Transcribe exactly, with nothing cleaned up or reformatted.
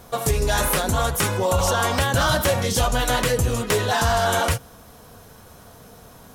Fingers are not equal. Shine and not take the shop and I they do the laugh.